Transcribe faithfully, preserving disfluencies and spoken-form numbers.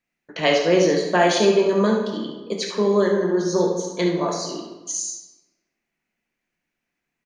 Ties raises by shaving a monkey. It's cruel and results in lawsuits.